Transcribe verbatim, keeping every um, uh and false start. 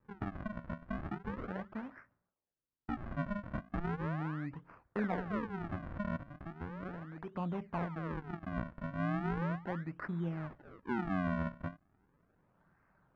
Et la vie ne dépendait pas de des prières.